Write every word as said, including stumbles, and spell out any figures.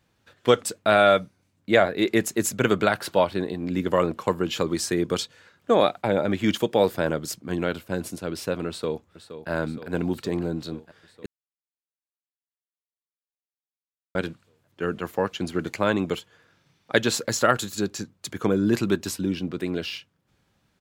But uh, yeah, it, it's it's a bit of a black spot in, in League of Ireland coverage, shall we say? But no, I, I'm a huge football fan. I was a United fan since I was seven or so, or so, um, so and then I moved to England, and United, their their fortunes were declining. But I just I started to, to to become a little bit disillusioned with English